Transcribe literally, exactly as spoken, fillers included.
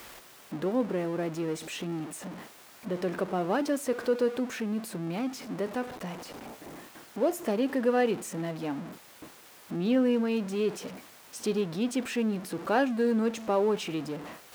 Добрая уродилась пшеница. Да только повадился кто-то ту пшеницу мять да топтать. Вот старик и говорит сыновьям: «Милые мои дети, стерегите пшеницу каждую ночь по очереди,